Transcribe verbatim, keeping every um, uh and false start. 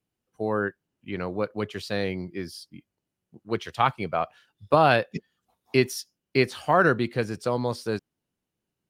support, you know, what, what you're saying is what you're talking about, but it's, it's harder because it's almost as